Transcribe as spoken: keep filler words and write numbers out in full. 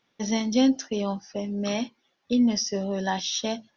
Les Indiens triomphaient, mais ils ne se relâchaient